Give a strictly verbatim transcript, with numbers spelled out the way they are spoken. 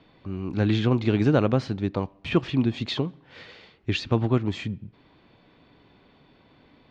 La légende d'Y Z, à la base, ça devait être un pur film de fiction. Et je sais pas pourquoi je me suis